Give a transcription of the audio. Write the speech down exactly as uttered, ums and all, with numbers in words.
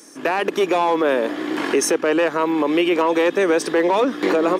Dad की गांव में। इससे पहले हम मम्मी के गांव गए थे वेस्ट बंगाल। कल हम